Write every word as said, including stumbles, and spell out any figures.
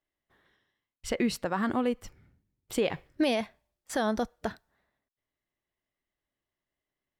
Se ystävähän olit sie. Mie, se on totta.